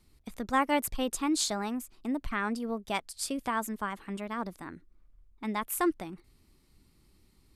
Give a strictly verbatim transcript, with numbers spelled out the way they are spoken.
If the blackguards pay ten shillings in the pound, you will get two thousand five hundred out of them. And that's something.